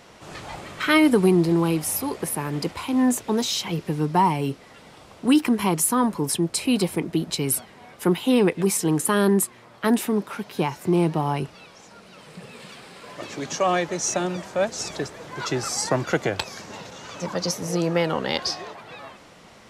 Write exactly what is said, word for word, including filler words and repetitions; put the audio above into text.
How the wind and waves sort the sand depends on the shape of a bay. We compared samples from two different beaches, from here at Whistling Sands and from Cruciath nearby. Should we try this sand first, which is from Cruciath? If I just zoom in on it.